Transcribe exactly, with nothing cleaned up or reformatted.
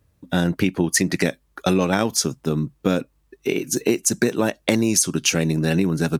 and people seem to get a lot out of them. But it's it's a bit like any sort of training that anyone's ever